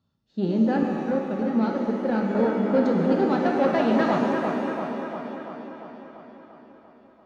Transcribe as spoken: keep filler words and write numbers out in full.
ஏன் தான் இவ்வளோ கடினமாக திருத்துறாங்களோ? கொஞ்சம் அதிகமாக தான் போட்டா என்னவா?